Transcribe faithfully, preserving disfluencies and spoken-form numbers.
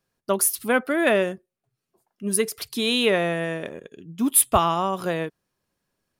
Donc, si tu pouvais un peu euh, nous expliquer euh, d'où tu pars, euh,